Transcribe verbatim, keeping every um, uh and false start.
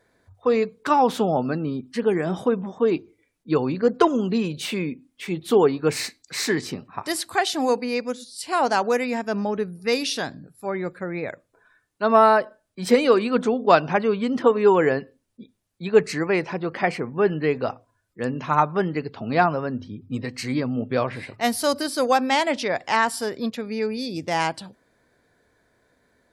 会告诉我们你这个人会不会有一个动力去去做一个事事情哈。This question will be able to tell that whether you have a motivation for your career. 那么以前有一个主管，他就 interview 人一个职位，他就开始问这个人，他问这个同样的问题：你的职业目标是什么？ And so this is one manager asked the interviewee that